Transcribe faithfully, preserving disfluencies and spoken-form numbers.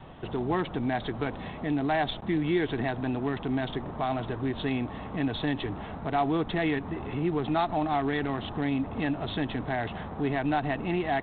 It's the worst domestic, but in the last few years it has been the worst domestic violence that we've seen in Ascension. But I will tell you, he was not on our radar screen in Ascension Parish. We have not had any act